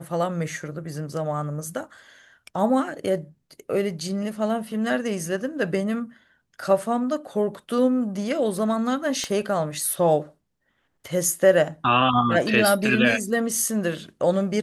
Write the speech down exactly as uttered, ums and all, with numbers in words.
falan meşhurdu bizim zamanımızda. Ama ya, öyle cinli falan filmler de izledim de benim kafamda korktuğum diye o zamanlardan şey kalmış. Saw, Testere. Ya Aa, illa birini testere. izlemişsindir. Onun bir